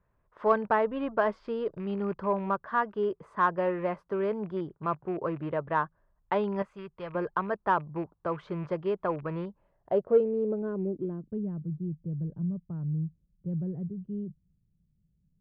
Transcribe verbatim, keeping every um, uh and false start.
Phone ꯄꯥꯏꯕꯤꯔꯤꯕ ꯑꯁꯤ ꯃꯤꯅꯨꯊꯣꯡ ꯃꯈꯥꯒꯤ ꯁꯥꯒꯔ ꯔꯦꯁꯇꯨꯔꯦꯟꯒꯤ ꯃꯄꯨ ꯑꯣꯏꯕꯤꯔꯕ꯭ꯔꯥ? ꯑꯩ ꯉꯁꯤ ꯇꯦꯕꯜ ꯑꯃꯇ ꯕꯨꯛ ꯇꯧꯁꯤꯟꯖꯒꯦ ꯇꯧꯕꯅꯤ꯫ ꯑꯩꯈꯣꯏ ꯃꯤ ꯃꯉꯥꯃꯨꯛ ꯂꯥꯛꯄ ꯌꯥꯕꯒꯤ ꯇꯦꯕꯜ ꯑꯃ ꯄꯥꯝꯃꯤ꯫ ꯇꯦꯕꯜ ꯑꯗꯨꯒꯤ